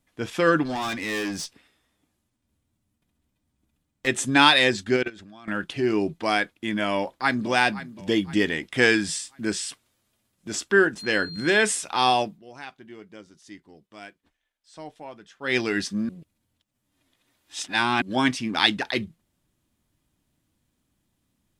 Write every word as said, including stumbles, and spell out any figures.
The third one is it's not as good as one or two, but, you know, I'm glad I'm, they I'm, did it because this the spirit's there. This, I'll we'll have to do a Does It sequel, but so far the trailers, it's not wanting, I, I